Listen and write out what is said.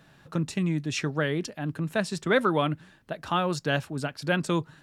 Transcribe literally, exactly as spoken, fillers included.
continued the charade and confesses to everyone that Kyle's death was accidental